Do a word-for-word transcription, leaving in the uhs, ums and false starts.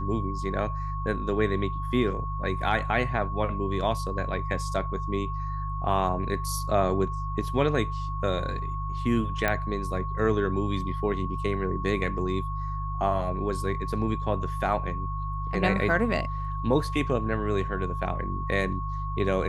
movies, you know, the, the way they make you feel. Like I, I have one movie also that like has stuck with me. Um, it's uh with it's one of like uh Hugh Jackman's like earlier movies before he became really big, I believe. Um, it was like it's a movie called The Fountain. I've and never I, heard I, of it. Most people have never really heard of The Fountain, and you know,